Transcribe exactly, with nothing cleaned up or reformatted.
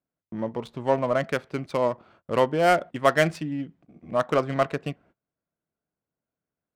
Mam po prostu wolną rękę w tym, co robię i w agencji, no akurat w marketing